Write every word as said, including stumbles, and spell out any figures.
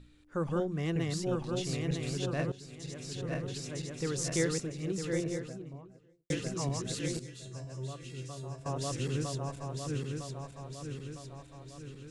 Her whole manner seemed to change for the better. There was scarcely any trace of